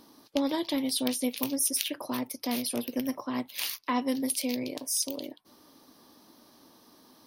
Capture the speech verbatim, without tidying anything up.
While not dinosaurs, they form a sister clade to dinosaurs within the clade Avematerisalia.